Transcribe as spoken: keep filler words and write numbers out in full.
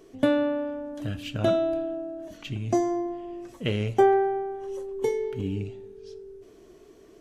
F sharp, G, A, B,